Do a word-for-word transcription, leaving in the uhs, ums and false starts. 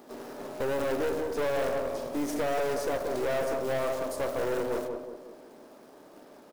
And then I get uh, these guys after the acid wash and stuff I work with.